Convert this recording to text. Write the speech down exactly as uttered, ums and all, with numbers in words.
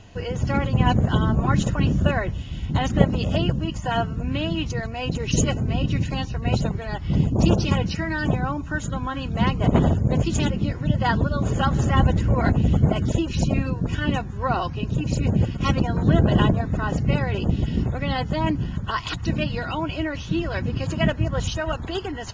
is starting up uh, March twenty-third, and it's going to be eight weeks of major, major shift, major transformation. We're going to teach you how to turn on your own personal money magnet. We're going to teach you how to get rid of that little self-saboteur that keeps you kind of broke and keeps you having a limit on your prosperity. We're going to then uh, activate your own inner healer, because you got to be able to show up big in this